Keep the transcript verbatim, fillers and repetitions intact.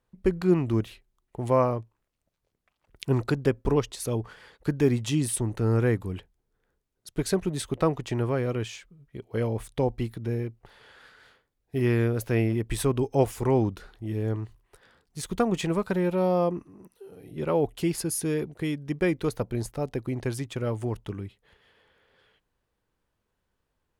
pe gânduri, cumva în cât de proști sau cât de rigizi sunt în reguli. Spre exemplu, discutam cu cineva, iarăși o iau off topic, de e, ăsta e episodul off-road. E, discutam cu cineva care era, era ok să se, că e debate-ul ăsta prin state cu interzicerea avortului.